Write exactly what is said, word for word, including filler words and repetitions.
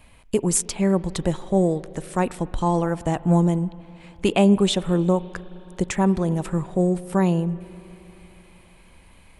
It was terrible to behold the frightful pallor of that woman, the anguish of her look, the trembling of her whole frame.